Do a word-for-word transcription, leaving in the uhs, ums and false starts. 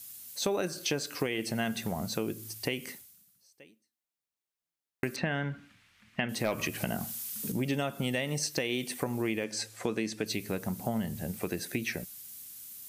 So let's just create an empty one. So it take state, return empty object for now. We do not need any state from Redux for this particular component and for this feature.